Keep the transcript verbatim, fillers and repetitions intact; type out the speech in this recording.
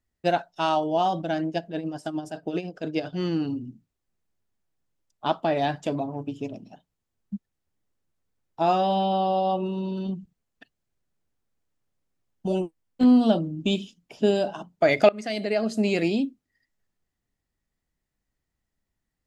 Gerak awal beranjak dari masa-masa kuliah kerja. Hmm. Apa ya? Coba aku pikirin ya. Um, mungkin lebih ke apa ya? Kalau misalnya dari aku sendiri,